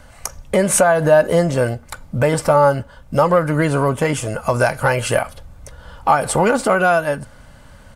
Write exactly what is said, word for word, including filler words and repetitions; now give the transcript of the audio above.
inside that engine based on number of degrees of rotation of that crankshaft. All right, so we're going to start out at